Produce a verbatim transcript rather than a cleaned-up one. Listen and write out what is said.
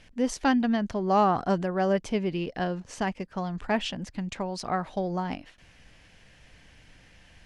This fundamental law of the relativity of psychical impressions controls our whole life.